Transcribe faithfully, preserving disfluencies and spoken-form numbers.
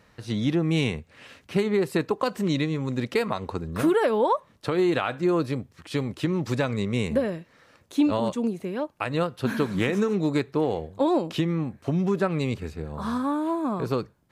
사실 이름이 케이비에스에 똑같은 이름인 분들이 꽤 많거든요. 그래요? 저희 라디오 지금, 지금 김 부장님이. 네. 김우종이세요? 어, 아니요. 저쪽 예능국에 또 어. 김 본부장님이 계세요. 아. 그래서